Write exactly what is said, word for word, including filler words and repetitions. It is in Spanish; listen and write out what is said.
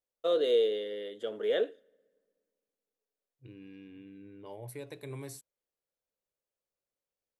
De Jombriel. Mm, no, fíjate que no me...